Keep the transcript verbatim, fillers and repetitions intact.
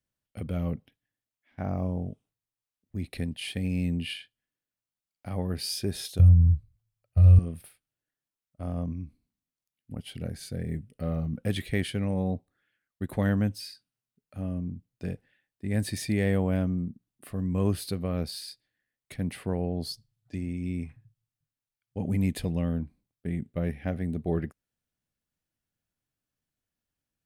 about how we can change our system of, um, what should I say, um, educational requirements. Um, the, the N C C A O M, for most of us, controls the what we need to learn by, by having the board